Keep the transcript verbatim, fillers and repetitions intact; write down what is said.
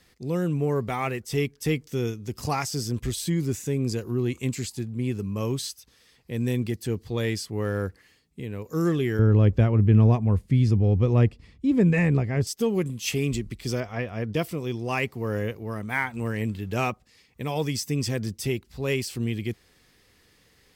learn more about it, take take the the classes and pursue the things that really interested me the most, and then get to a place where, you know, earlier, like that would have been a lot more feasible. But like, even then, like I still wouldn't change it, because I, I, I definitely like where, where I'm at and where I ended up. And all these things had to take place for me to get.